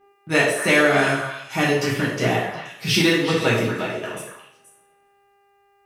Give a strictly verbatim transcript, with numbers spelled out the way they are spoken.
that Sarah had a different dad because she didn't look like anybody else.